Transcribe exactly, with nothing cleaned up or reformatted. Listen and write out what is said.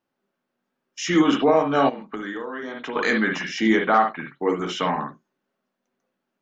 She was well known for the Oriental images she adopted for the song.